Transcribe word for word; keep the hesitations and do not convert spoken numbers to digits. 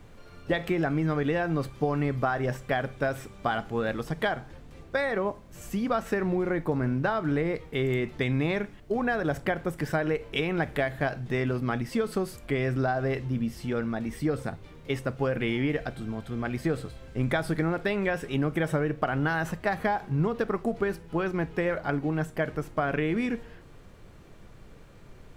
ya que la misma habilidad nos pone varias cartas para poderlo sacar. Pero sí va a ser muy recomendable eh, tener una de las cartas que sale en la caja de los maliciosos, que es la de División Maliciosa. Esta puede revivir a tus monstruos maliciosos. En caso de que no la tengas y no quieras abrir para nada esa caja, no te preocupes, puedes meter algunas cartas para revivir.